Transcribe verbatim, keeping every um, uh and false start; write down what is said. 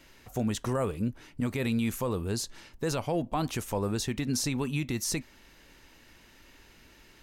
platform is growing and you're getting new followers, there's a whole bunch of followers who didn't see what you did six